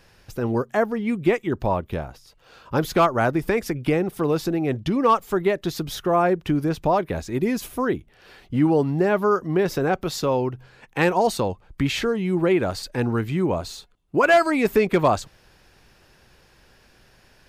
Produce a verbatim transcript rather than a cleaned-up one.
and wherever you get your podcasts. I'm Scott Radley. Thanks again for listening, and do not forget to subscribe to this podcast. It is free. You will never miss an episode, and also be sure you rate us and review us, whatever you think of us.